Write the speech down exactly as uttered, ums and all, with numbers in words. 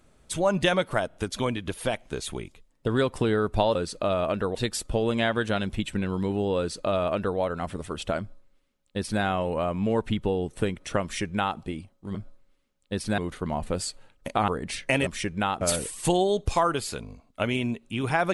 It's one Democrat that's going to defect this week. The Real Clear poll is uh, under six polling average on impeachment and removal is uh, underwater now for the first time. It's now uh, more people think Trump should not be removed. It's now moved from office. Average and Trump it should not. Uh, full partisan. I mean, you have a